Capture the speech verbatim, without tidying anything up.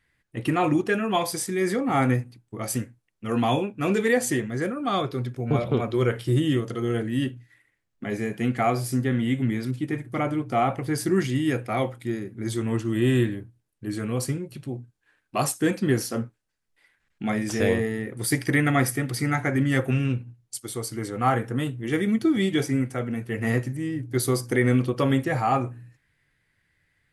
É que na luta é normal você se lesionar, né? Tipo, assim, normal não deveria ser, mas é normal. Então, tipo, uma, uma dor aqui, outra dor ali. Mas é, tem casos, assim, de amigo mesmo que teve que parar de lutar pra fazer cirurgia, tal, porque lesionou o joelho. Lesionou, assim, tipo, bastante mesmo, sabe? Mas Sim. é... Você que treina mais tempo, assim, na academia é comum as pessoas se lesionarem também? Eu já vi muito vídeo, assim, sabe, na internet de pessoas treinando totalmente errado.